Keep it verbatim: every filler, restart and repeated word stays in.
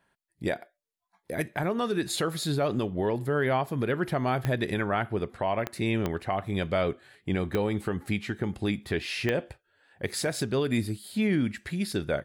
Yeah. I, I don't know that it surfaces out in the world very often, but every time I've had to interact with a product team and we're talking about, you know, going from feature complete to ship, accessibility is a huge piece of that